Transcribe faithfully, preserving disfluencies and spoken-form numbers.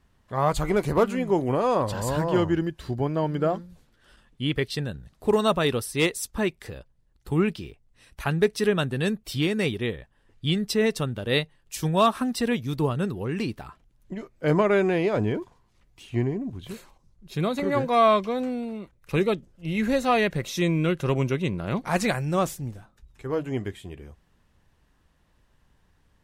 아, 자기는 개발 중인 음. 거구나. 자, 사기업 이름이 두 번 나옵니다. 음. 이 백신은 코로나 바이러스의 스파이크, 돌기, 단백질을 만드는 디엔에이를 인체에 전달해 중화 항체를 유도하는 원리이다. 엠알엔에이 아니에요? 디엔에이는 뭐지? 진화생명과학은 저희가 이 회사의 백신을 들어본 적이 있나요? 아직 안 나왔습니다. 개발 중인 백신이래요.